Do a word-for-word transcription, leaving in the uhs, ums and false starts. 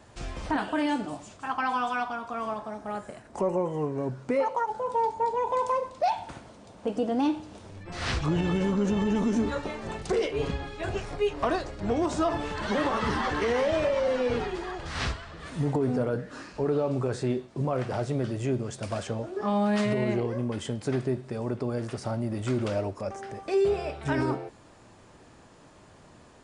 ただこれやんのコロコロコロコロコロコロコロコロコロってコロコロコロコロペコロコロコロコロコロコロコロってできるね。ぐるぐるぐるぐるぐるピッあれ桃さんえー、向こう行ったら俺が昔生まれて初めて柔道した場所、道場にも一緒に連れて行って俺と親父とさんにんで柔道やろうかっつって。えー、あの